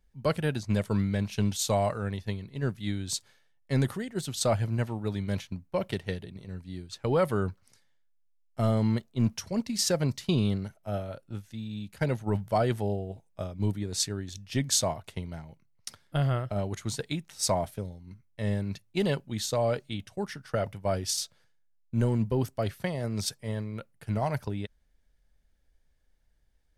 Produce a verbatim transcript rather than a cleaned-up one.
Buckethead has never mentioned Saw or anything in interviews, and the creators of Saw have never really mentioned Buckethead in interviews. However, um, in twenty seventeen, uh, the kind of revival uh, movie of the series, Jigsaw, came out, uh-huh. uh, which was the eighth Saw film, and in it we saw a torture trap device known both by fans and canonically